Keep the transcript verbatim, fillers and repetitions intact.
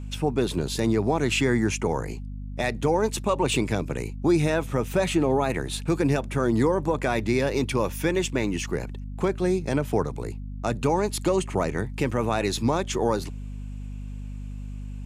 business and you want to share your story. At Dorrance Publishing Company, we have professional writers who can help turn your book idea into a finished manuscript quickly and affordably. A Dorrance ghostwriter can provide as much or as